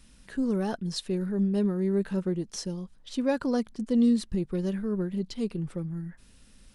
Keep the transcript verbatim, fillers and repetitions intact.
Cooler atmosphere, her memory recovered itself. She recollected the newspaper that Herbert had taken from her.